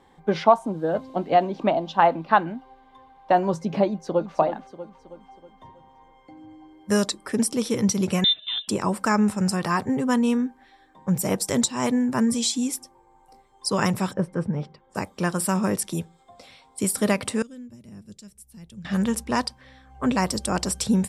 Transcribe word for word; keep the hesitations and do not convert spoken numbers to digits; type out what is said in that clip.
beschossen wird und er nicht mehr entscheiden kann, dann muss die K I zurückfeuern. Zurück, zurück, zurück, zurück. Wird künstliche Intelligenz die Aufgaben von Soldaten übernehmen und selbst entscheiden, wann sie schießt? So einfach ist es nicht, sagt Clarissa Holski. Sie ist Redakteurin bei der Wirtschaftszeitung Handelsblatt und leitet dort das Team